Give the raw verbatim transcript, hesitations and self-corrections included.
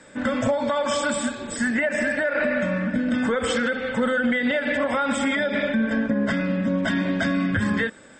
қолдаушысы сіздер сіздер көпшілік көрерменнен тұрған сүйіп